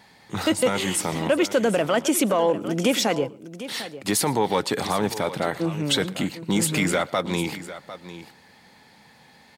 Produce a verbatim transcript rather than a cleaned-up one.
Snažím sa, no. Robíš to dobre. V lete si bol kde všade? Kde, všade? Kde som bol v lete? Hlavne v Tatrách. Mm-hmm. Všetkých nízkych, západných.